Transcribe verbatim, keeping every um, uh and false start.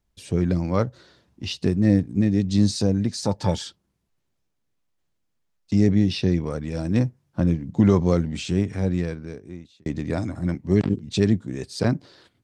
söylem var. İşte ne ne de cinsellik satar diye bir şey var yani. Hani global bir şey her yerde e, şeydir yani hani böyle içerik üretsen